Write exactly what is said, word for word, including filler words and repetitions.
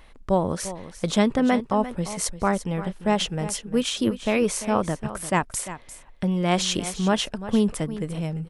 balls, a gentleman offers his partner refreshments which he very seldom accepts, unless she is much acquainted with him.